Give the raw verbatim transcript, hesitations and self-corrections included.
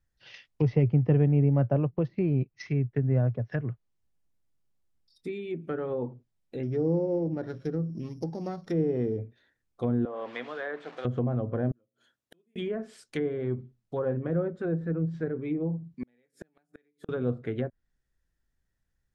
Pues si hay que intervenir y matarlos, pues sí, sí tendría que hacerlo. Sí, pero eh, yo me refiero un poco más que con los mismos derechos que los humanos. Por ejemplo, ¿tú dirías que por el mero hecho de ser un ser vivo merece más derechos de los que ya